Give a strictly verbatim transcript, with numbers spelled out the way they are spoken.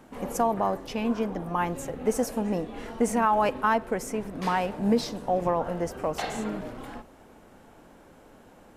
It's all about changing the mindset. This is for me. This is how I, I perceive my mission overall in this process. Mm.